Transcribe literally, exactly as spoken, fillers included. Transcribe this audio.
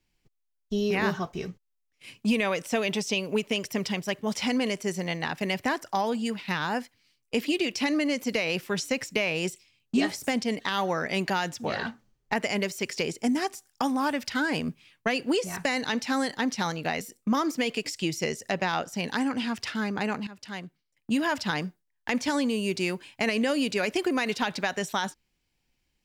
He yeah. will help you. You know, it's so interesting. We think sometimes like, well, ten minutes isn't enough. And if that's all you have, if you do ten minutes a day for six days, you've yes. spent an hour in God's word yeah. at the end of six days. And that's a lot of time, right? We yeah. spend, I'm telling, I'm telling you guys, moms make excuses about saying, I don't have time. I don't have time. You have time. I'm telling you, you do. And I know you do. I think we might've talked about this last